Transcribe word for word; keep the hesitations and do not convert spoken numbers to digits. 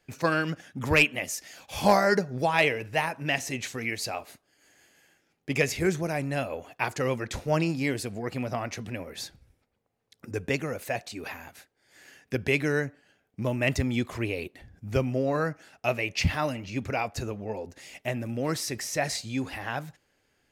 confirm greatness. Hardwire that message for yourself. Because here's what I know after over twenty years of working with entrepreneurs. The bigger effect you have, the bigger momentum you create, the more of a challenge you put out to the world, and the more success you have,